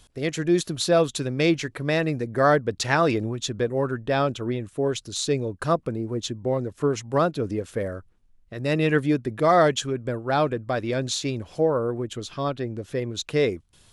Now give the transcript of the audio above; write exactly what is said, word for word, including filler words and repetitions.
They introduced themselves to the major commanding the Guard Battalion, which had been ordered down to reinforce the single company which had borne the first brunt of the affair, and then interviewed the guards who had been routed by the unseen horror which was haunting the famous cave.